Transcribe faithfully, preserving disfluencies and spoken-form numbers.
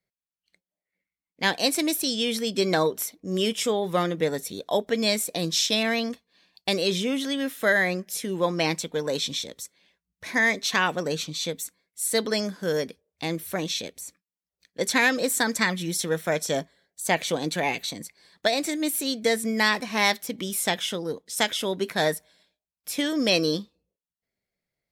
Now, intimacy usually denotes mutual vulnerability, openness, and sharing, and is usually referring to romantic relationships, parent-child relationships, siblinghood, and friendships. The term is sometimes used to refer to sexual interactions, but intimacy does not have to be sexual, sexual because too many